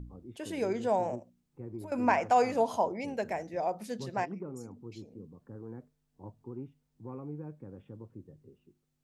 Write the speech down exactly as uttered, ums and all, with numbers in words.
就是有一种会买到一种好运的感觉，而不是只买那个纪录品。